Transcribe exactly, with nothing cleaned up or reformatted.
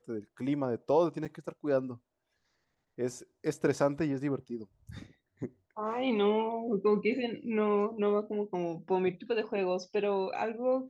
del clima, de todo, te tienes que estar cuidando. Es estresante y es divertido. Ay, no, como que dicen, no, no va como, como por mi tipo de juegos, pero algo